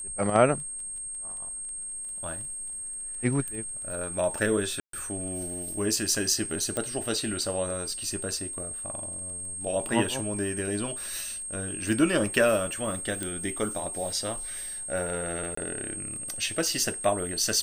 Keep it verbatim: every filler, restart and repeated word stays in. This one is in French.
C'est pas mal. Ouais. Dégoûté. Euh, bah après, ouais, c'est, faut... ouais c'est, c'est, c'est, c'est pas toujours facile de savoir ce qui s'est passé, quoi. Enfin, euh... bon, après, il y a sûrement des, des raisons. Euh, je vais donner un cas, tu vois, un cas de, d'école par rapport à ça. Euh, je sais pas si ça te parle. Ça se